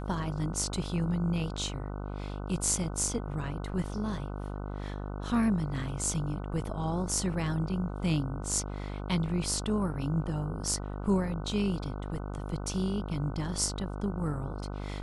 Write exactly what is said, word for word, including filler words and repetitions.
violence to human nature, it sets it right with life, harmonizing it with all surrounding things and restoring those who are jaded with the fatigue and dust of the world